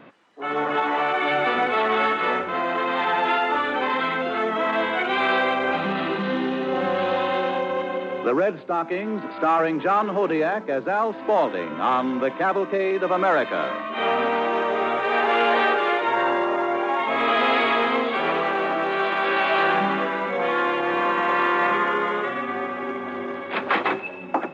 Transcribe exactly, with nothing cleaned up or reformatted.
The Red Stockings, starring John Hodiak as Al Spaulding on The Cavalcade of America.